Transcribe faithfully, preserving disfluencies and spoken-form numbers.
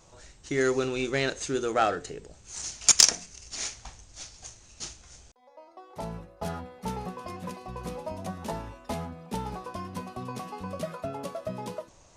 here when we ran it through the router table.